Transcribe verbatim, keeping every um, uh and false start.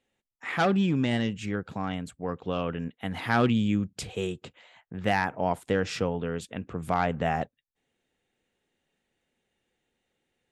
how do you manage your clients' workload, and, and how do you take that off their shoulders and provide that